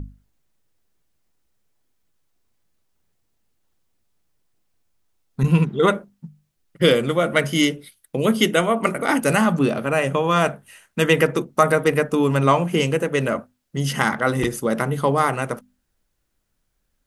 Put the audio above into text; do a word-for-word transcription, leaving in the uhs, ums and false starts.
หรือว่าเขินหรือว่าบางทีผมก็คิดนะว่ามันก็อาจจะน่าเบื่อก็ได้เพราะว่าในเป็นการ์ตูนตอนการเป็นการ์ตูนมันร้องเพลงก็จะเป็นแบบมีฉากอะไรสวยๆตามที่เขาวาดนะแต่